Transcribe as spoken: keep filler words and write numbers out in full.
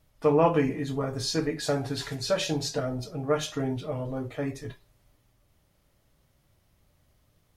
The lobby is where the Civic Center's concession stands and restrooms are located.